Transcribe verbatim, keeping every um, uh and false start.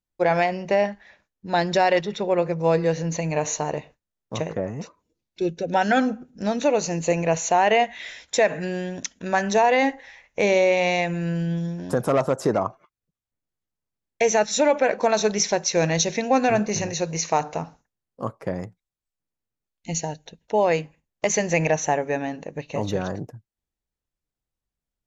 Sicuramente mangiare tutto quello che voglio senza ingrassare, Ok. cioè tutto, ma non, non solo senza ingrassare, cioè mh, mangiare e, mh, Senza la sazietà. esatto, solo per- con la soddisfazione, cioè fin quando non ti senti Ok. soddisfatta. Ok, Esatto. Poi, e senza ingrassare ovviamente, perché certo. ovviamente.